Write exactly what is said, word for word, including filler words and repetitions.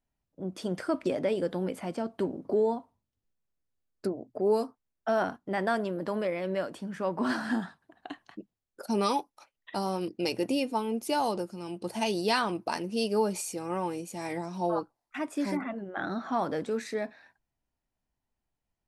嗯，挺特别的一个东北菜，叫肚锅。肚锅，呃，难道你们东北人没有听说过？可能，嗯、每个地方叫的可能不太一样吧。你可以给我形容一下，然后我它其实看。还蛮好的，就是